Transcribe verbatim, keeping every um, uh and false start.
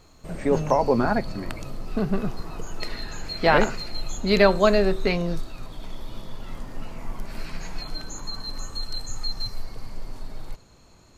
That feels problematic to me. Yeah. Right? You know, one of the things